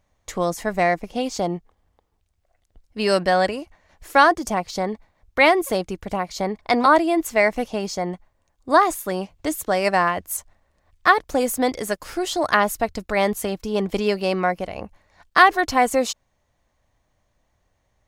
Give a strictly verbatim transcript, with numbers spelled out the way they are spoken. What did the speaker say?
tools for verification. Viewability, fraud detection, brand safety protection, and audience verification. Lastly, display of ads. Ad placement is a crucial aspect of brand safety in video game marketing. Advertisers